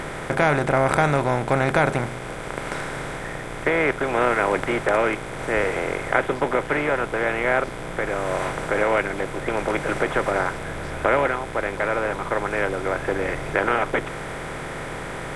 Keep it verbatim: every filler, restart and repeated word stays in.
Cable trabajando con, con el karting. Sí, fuimos a dar una vueltita hoy. Eh, hace un poco de frío, no te voy a negar, pero pero bueno, le pusimos un poquito el pecho para, para bueno, para encarar de la mejor manera lo que va a ser la nueva fecha.